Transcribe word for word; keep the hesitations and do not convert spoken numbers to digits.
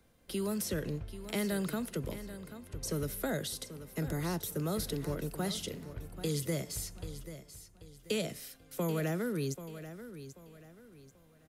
uncertain, and uncomfortable. So the first, and perhaps the most important question, is this. If, for whatever reason,